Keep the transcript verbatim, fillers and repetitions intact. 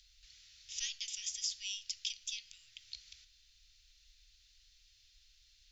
Find the fastest way to Kim Tian Road.